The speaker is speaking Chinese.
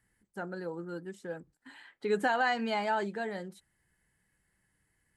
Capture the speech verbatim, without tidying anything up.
咱们留子就是这个在外面要一个人去